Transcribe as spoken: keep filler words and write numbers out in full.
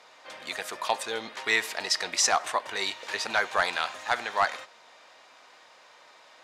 you're going to feel confident with, and it's going to be set up properly. It's a no-brainer. Having the right